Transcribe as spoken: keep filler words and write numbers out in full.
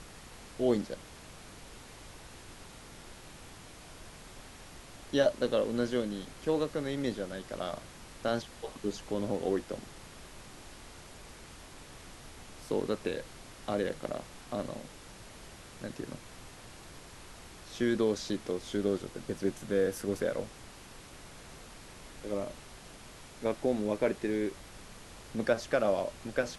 多いんじゃない？いや、だから同じように、共学のイメージはないから、男子校と女子校の方が多いと思う。そう、だって、あれやから、あの、なんていうの、修道士と修道女って別々で過ごすやろ。だから、学校も分かれてる、昔からは、昔